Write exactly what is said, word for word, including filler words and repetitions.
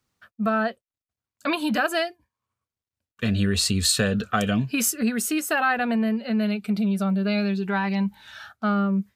But, I mean, he does it. And he receives said item. He's, he receives said item, and then and then it continues on to there. There's a dragon. Um,